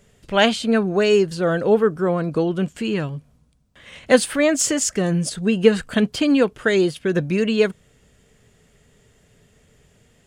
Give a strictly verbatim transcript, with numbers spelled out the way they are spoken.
splashing of waves or an overgrown golden field. As Franciscans, we give continual praise for the beauty of